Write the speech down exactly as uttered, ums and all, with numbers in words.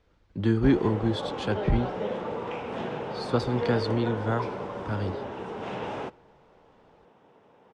deux rue Auguste Chapuis, soixante-quinze mille vingt Paris.